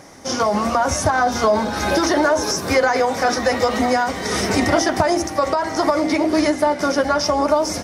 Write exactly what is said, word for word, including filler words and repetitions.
masażom, którzy nas wspierają każdego dnia. I proszę Państwa, bardzo Wam dziękuję za to, że naszą rozprawę